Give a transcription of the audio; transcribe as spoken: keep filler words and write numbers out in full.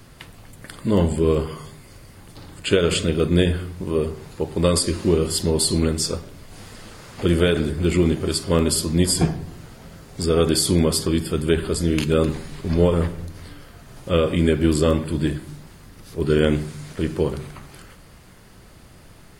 No, v včerajšnjega dne v popoldanskih urah smo osumljenca privedli dežurni preiskovalni sodnici zaradi suma storitve dveh kaznivih dejanj umora in je bil zanj tudi odrejen pripor.